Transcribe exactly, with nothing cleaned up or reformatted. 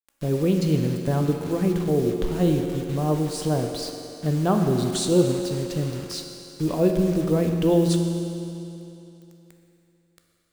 They went in and found a great hall paved with marble slabs, and numbers of servants in attendance, who opened the great doors